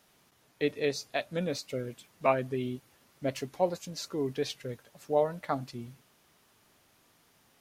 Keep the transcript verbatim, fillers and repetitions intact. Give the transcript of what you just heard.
It is administered by the Metropolitan School District of Warren County.